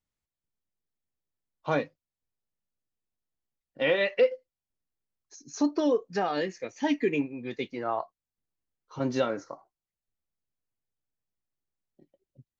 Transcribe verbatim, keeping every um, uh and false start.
はい。えーえ、外、じゃああれですか、サイクリング的な感じなんですか？